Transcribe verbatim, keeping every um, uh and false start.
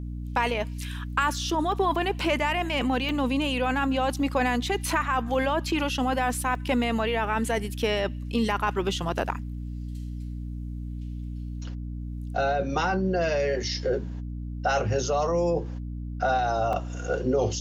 بله، از شما به عنوان پدر معماری نوین ایران هم یاد میکنن چه تحولاتی رو شما در سبک معماری رقم زدید که این لقب رو به شما دادن. من در هزار و نهصد